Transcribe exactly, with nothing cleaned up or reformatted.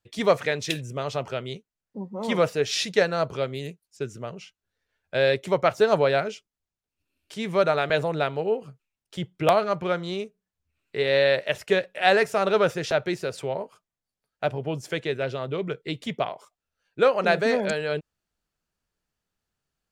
qui va frencher le dimanche en premier, mm-hmm. qui va se chicaner en premier ce dimanche, euh, qui va partir en voyage, qui va dans la maison de l'amour, qui pleure en premier. Et, euh, est-ce que Alexandra va s'échapper ce soir à propos du fait qu'il y a de l'agent double et qui part? Là, on avait mm-hmm. un, un